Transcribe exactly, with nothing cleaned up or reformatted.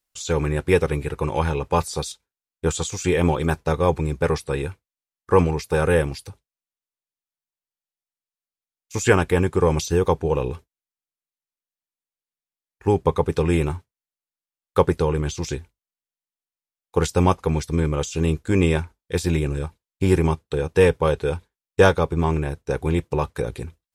Seumin ja Pietarin kirkon ohella patsas, jossa susiemo imettää kaupungin perustajia, Romulusta ja Reemusta. Susia näkee nykyroomassa joka puolella. Luuppa Capitolina, Kapitoolimme susi. Kodistaa matkamuista myymälässä niin kyniä, esiliinoja, hiirimattoja, teepaitoja, jääkaapimagneetteja kuin lippalakkejakin,